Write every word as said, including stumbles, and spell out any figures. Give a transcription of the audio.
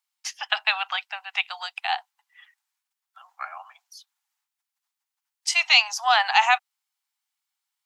that I would like them to take a look at. Well, by all means. Two things. One, I have